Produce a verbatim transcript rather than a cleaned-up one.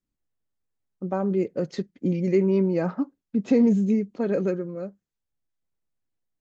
Ben bir açıp ilgileneyim ya. Bir temizleyip paralarımı.